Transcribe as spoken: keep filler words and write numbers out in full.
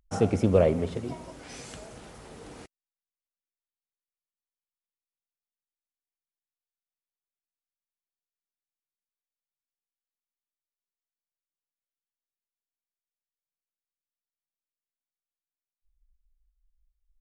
से किसी बुराई में शरीक।